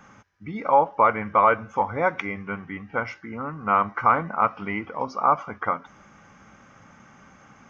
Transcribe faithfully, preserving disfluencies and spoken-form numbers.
Wie auch bei den beiden vorhergehenden Winterspielen nahm kein Athlet aus Afrika teil.